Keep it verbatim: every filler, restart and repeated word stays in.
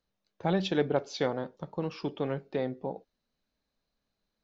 Tale celebrazione ha conosciuto nel tempo